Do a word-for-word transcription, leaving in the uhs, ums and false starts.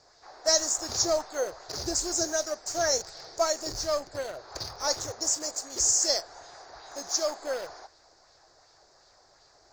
That is the Joker. This was another prank by the Joker. I can't, this makes me sick. The Joker.